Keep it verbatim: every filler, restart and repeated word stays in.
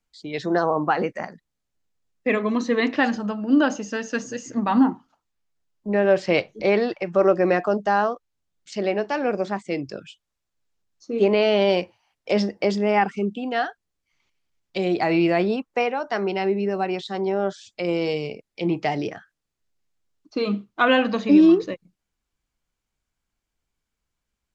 Sí, es una bomba letal. Pero ¿cómo se mezclan esos dos mundos? Eso, eso, eso, es- vamos. No lo sé. Él, eh, por lo que me ha contado, se le notan los dos acentos. Sí. Tiene, es, es de Argentina, eh, ha vivido allí, pero también ha vivido varios años eh, en Italia. Sí, habla los dos Y idiomas. Sí.